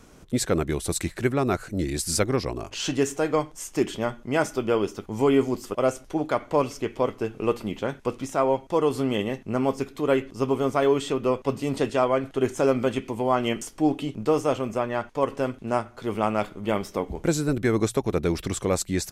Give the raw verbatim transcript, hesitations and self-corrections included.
Iskra na białostockich Krywlanach nie jest zagrożona. trzydziestego stycznia miasto Białystok, województwo oraz spółka Polskie Porty Lotnicze podpisało porozumienie, na mocy której zobowiązają się do podjęcia działań, których celem będzie powołanie spółki do zarządzania portem na Krywlanach w Białymstoku. Prezydent Białegostoku Tadeusz Truskolaski jest